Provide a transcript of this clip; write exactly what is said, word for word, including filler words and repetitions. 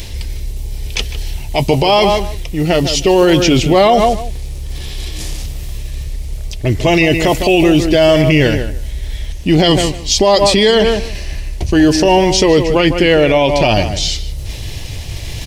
Up above, you have storage as well. And plenty of cup holders down here. You have slots here for your phone, so it's right there at all times.